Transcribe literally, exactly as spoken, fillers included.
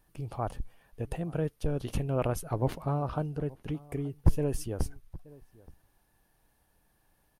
hot. The temperature cannot rise above one hundred degrees Celsius.